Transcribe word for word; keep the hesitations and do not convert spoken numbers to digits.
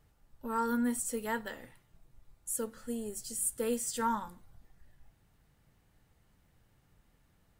We're all in this together. So please, just stay strong.